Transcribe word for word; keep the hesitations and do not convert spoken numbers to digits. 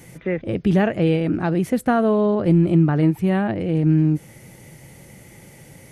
Sí. Eh, Pilar, eh, habéis estado en, en Valencia... Eh,